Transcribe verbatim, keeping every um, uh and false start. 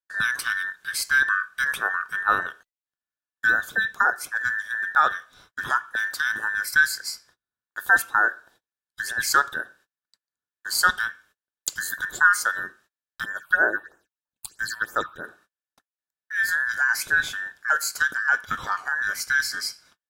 maintaining a stable internal environment. There are three parts within the human body that help maintain homeostasis. The first part is the receptor. The second is the control center, and the third is the reflector. Using relaxation helps take the output of homeostasis